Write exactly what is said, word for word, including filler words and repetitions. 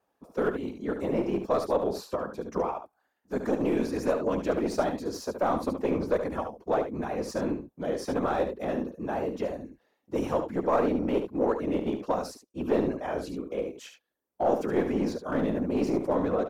thirty, your N A D plus levels start to drop. The good news is that longevity scientists have found some things that can help, like niacin, niacinamide, and Niagen. They help your body make more N A D plus even as you age. All three of these are in an amazing formula